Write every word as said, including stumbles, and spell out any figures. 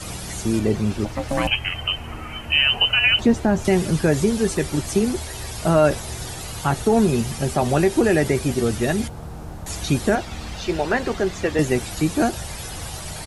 Siile din jur. Acesta se încălzindu-se puțin, uh, atomii sau moleculele de hidrogen excită și în momentul când se dezexcită,